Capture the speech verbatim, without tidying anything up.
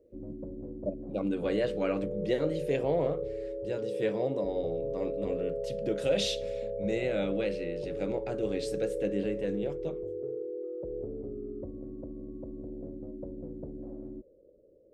En termes de voyage, bon alors du coup bien différent, hein, bien différent dans, dans, dans le type de crush, mais euh, ouais j'ai j'ai vraiment adoré. Je sais pas si tu as déjà été à New York toi?